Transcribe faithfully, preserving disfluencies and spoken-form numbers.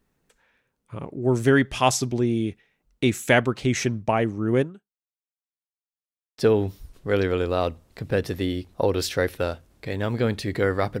uh, or very possibly a fabrication by Ruin. Still really, really loud compared to the older strafe there. Okay, now I'm going to go rapid